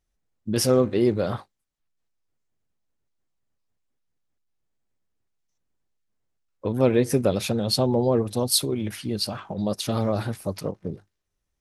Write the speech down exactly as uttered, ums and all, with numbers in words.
بسبب ايه بقى؟ اوفر ريتد علشان عصام عمر بتوع السوق اللي فيه، صح؟ هما اتشهروا اخر فترة وكده.